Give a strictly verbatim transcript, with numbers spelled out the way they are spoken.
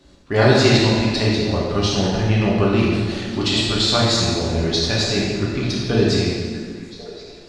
Reality is not dictated by personal opinion or belief, which is precisely why there is testing repeatability.